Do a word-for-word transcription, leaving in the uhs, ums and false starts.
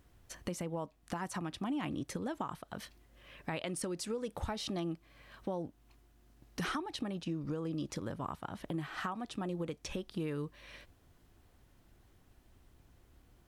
They say, well, that's how much money I need to live off of, right? And so it's really questioning, well, how much money do you really need to live off of? And how much money would it take you